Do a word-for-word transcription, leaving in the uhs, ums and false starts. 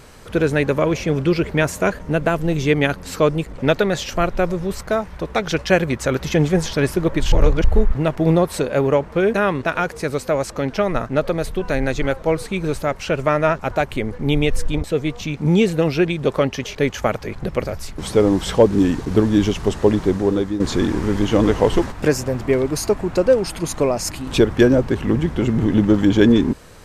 które znajdowały się w dużych miastach na dawnych ziemiach wschodnich. Natomiast czwarta wywózka to także czerwiec, ale tysiąc dziewięćset czterdziestego pierwszego roku na północy Europy. Tam ta akcja została skończona, natomiast tutaj na ziemiach polskich została przerwana atakiem niemieckim. Sowieci nie zdążyli dokończyć tej czwartej deportacji. Z terenu wschodniej drugiej Rzeczpospolitej było najwięcej wywiezionych osób. Prezydent Białegostoku Tadeusz Truskolaski. Cierpienia tych ludzi, którzy byli wywiezieni